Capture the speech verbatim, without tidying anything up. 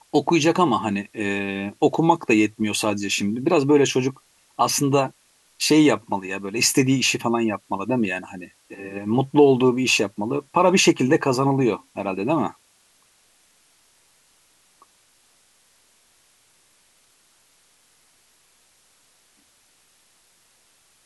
okuyacak ama hani e, okumak da yetmiyor sadece şimdi. Biraz böyle çocuk aslında şey yapmalı ya, böyle istediği işi falan yapmalı değil mi yani hani e, mutlu olduğu bir iş yapmalı. Para bir şekilde kazanılıyor herhalde değil mi?